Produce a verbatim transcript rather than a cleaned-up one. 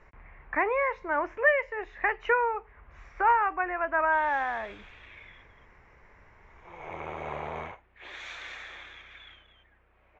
Конечно, услышишь, хочу Соболева давай.